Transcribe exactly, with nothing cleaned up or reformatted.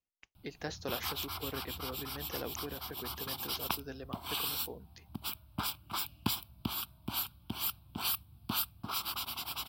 Il testo lascia supporre che probabilmente l'autore ha frequentemente usato delle mappe come fonti.